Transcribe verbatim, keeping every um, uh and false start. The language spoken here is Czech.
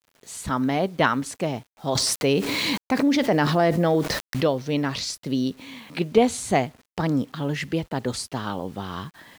samé dámské hosty, tak můžete nahlédnout do vinařství, kde se paní Alžběta Dostálová